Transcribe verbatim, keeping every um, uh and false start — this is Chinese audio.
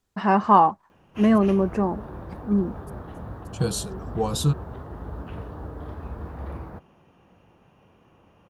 还好，没有那么重。嗯。确实，我是